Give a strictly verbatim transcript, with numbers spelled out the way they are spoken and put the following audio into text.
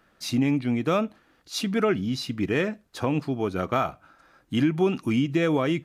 진행 중이던 십일월 이십일에 정 후보자가 일본 의대와의